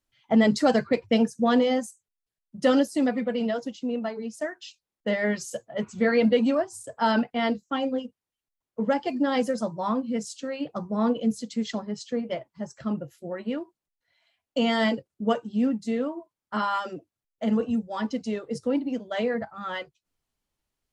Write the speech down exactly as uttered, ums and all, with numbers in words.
And then two other quick things. One is, don't assume everybody knows what you mean by research. There's, it's very ambiguous. Um, and finally, recognize there's a long history, a long institutional history that has come before you. And what you do um, and what you want to do is going to be layered on